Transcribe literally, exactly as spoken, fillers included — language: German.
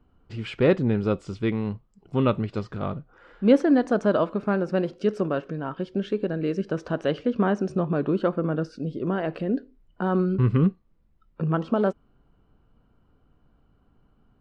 relativ spät in dem Satz, deswegen wundert mich das gerade. Mir ist in letzter Zeit aufgefallen, dass wenn ich dir zum Beispiel Nachrichten schicke, dann lese ich das tatsächlich meistens nochmal durch, auch wenn man das nicht immer erkennt. Ähm, mhm. Und manchmal lasse